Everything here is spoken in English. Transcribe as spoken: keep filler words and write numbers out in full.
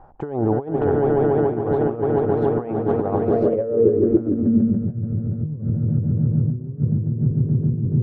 During the winter, springs around the area.